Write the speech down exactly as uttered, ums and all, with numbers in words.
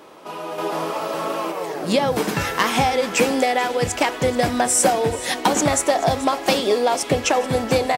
Yo, I had a dream that I was captain of my soul. I was master of my fate, lost control, and then I